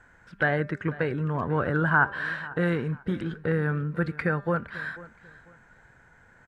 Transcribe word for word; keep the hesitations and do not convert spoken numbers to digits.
der er i det globale nord, hvor alle har øh, en bil, øh, hvor de kører rundt.